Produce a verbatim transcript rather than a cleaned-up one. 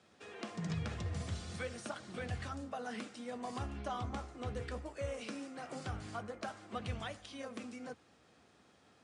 වෙනසක් වෙනකන් බල හිටිය මමත් තාමත් නොදකපු ඒ හීන උනා අදටත් මගේ මයිකිය විඳින